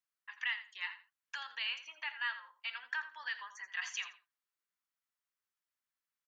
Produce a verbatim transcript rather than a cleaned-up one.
a Francia, donde es internado en un campo de concentración.